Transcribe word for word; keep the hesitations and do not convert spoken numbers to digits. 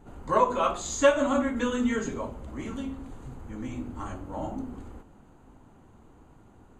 broke up seven hundred million years ago. Really? You mean I'm wrong?